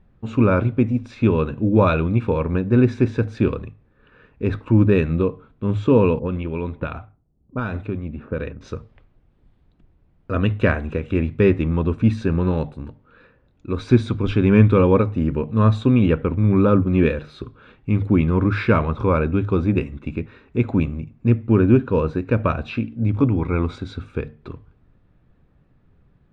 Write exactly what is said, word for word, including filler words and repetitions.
sulla ripetizione uguale uniforme delle stesse azioni, escludendo non solo ogni volontà, ma anche ogni differenza. La meccanica che ripete in modo fisso e monotono lo stesso procedimento lavorativo non assomiglia per nulla all'universo, in cui non riusciamo a trovare due cose identiche e quindi neppure due cose capaci di produrre lo stesso effetto.